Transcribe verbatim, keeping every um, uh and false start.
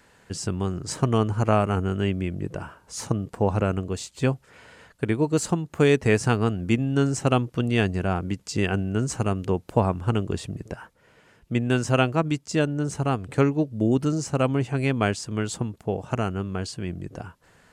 말씀은 선언하라라는 의미입니다. 선포하라는 것이죠. 그리고 그 선포의 대상은 믿는 사람뿐이 아니라 믿지 않는 사람도 포함하는 것입니다. 믿는 사람과 믿지 않는 사람, 결국 모든 사람을 향해 말씀을 선포하라는 말씀입니다.